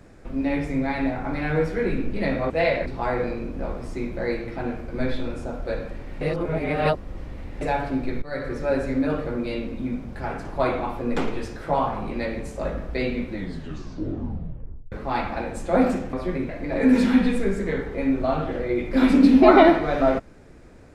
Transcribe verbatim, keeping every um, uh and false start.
Noticing around it, I mean, I was really, you know, I was there, tired and obviously very kind of emotional and stuff, but after you give birth, as well as your milk coming in, you kind of quite often that you just cry, you know, it's like baby blues, just crying, and it started, I was really, you know, I just was sort of in the lingerie, kind of when like,